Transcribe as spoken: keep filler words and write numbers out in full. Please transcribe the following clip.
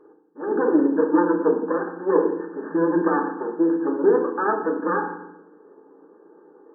We believe that one of the best ways to share the gospel is to live out the gospel